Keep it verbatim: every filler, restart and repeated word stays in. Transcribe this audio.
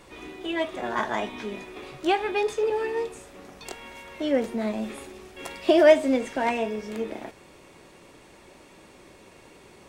He looked a lot like you. You ever been to New Orleans? He was nice. He wasn't as quiet as you, though.